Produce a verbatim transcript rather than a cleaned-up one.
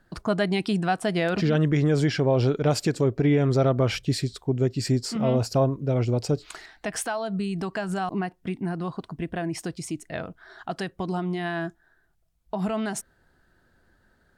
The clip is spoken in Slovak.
odkladať nejakých dvadsať eur. Čiže ani by ich nezvyšoval, že rastie tvoj príjem, zarábaš tisícku, dvetisíc, mm-hmm. ale stále dávaš dvadsať? Tak stále by dokázal mať pri, na dôchodku pripravených sto tisíc eur. A to je podľa mňa ohromná